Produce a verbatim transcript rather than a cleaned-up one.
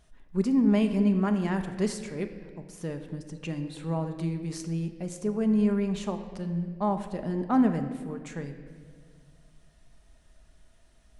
"We didn't make any money out of this trip," observed Mister James rather dubiously as they were nearing Shopton after an uneventful trip.